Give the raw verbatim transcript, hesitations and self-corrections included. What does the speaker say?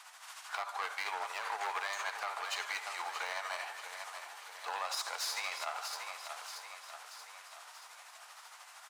Kako je bilo u njegovo vreme, tako će biti u vreme dolaska Sina.